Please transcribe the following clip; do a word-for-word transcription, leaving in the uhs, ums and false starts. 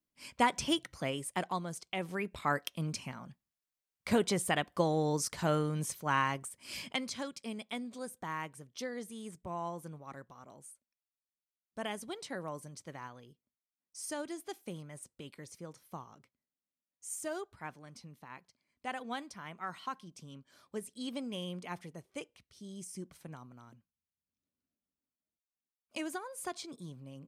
that take place at almost every park in town. Coaches set up goals, cones, flags, and tote in endless bags of jerseys, balls, and water bottles. But as winter rolls into the valley, so does the famous Bakersfield fog. So prevalent, in fact, that at one time our hockey team was even named after the thick pea soup phenomenon. It was on such an evening